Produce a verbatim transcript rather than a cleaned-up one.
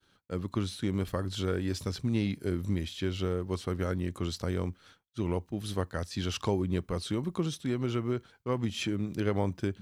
wykorzystujemy fakt, że jest nas mniej w mieście, że wrocławianie korzystają z urlopów, z wakacji, że szkoły nie pracują. Wykorzystujemy, żeby robić remonty